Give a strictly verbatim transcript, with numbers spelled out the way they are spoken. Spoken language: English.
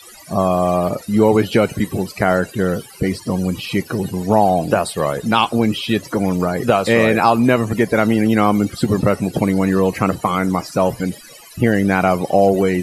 uh, you always judge people's character based on when shit goes wrong. That's right. Not when shit's going right. That's and right. And I'll never forget that. I mean, you know, I'm a super impressionable twenty-one year old trying to find myself, and hearing that, I've always